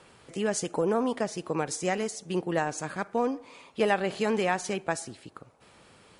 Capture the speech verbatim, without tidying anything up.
Iniciativas económicas y comerciales vinculadas a Japón y a la región de Asia y Pacífico.